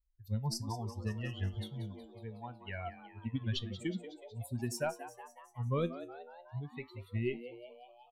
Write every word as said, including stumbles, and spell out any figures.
Vraiment, c'est marrant, je vous Daniel, j'ai l'impression que je me retrouvais moi il y a, au début de ma chaîne YouTube. On faisait ça en mode, je me fais kiffer,